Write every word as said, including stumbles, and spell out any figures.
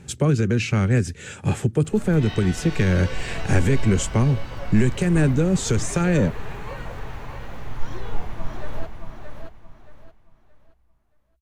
sport, Isabelle Charest a dit « Ah, faut pas trop faire de politique euh, avec le sport. » Le Canada se sert